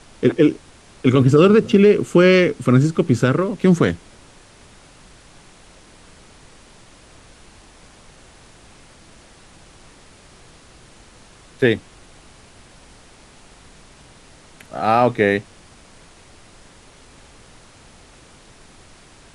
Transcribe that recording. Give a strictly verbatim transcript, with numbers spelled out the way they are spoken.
El, el- el conquistador de Chile fue Francisco Pizarro. ¿Quién fue? Sí. Ah, ok.